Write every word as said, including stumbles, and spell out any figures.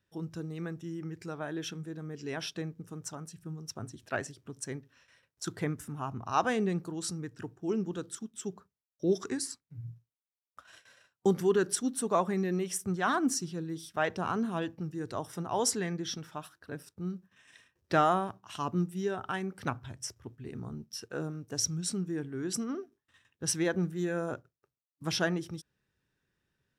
Unternehmen, die mittlerweile schon wieder mit Leerständen von zwanzig, fünfundzwanzig, dreißig Prozent zu kämpfen haben. Aber in den großen Metropolen, wo der Zuzug hoch ist mhm. und wo der Zuzug auch in den nächsten Jahren sicherlich weiter anhalten wird, auch von ausländischen Fachkräften, da haben wir ein Knappheitsproblem. Und ähm, das müssen wir lösen. Das werden wir wahrscheinlich nicht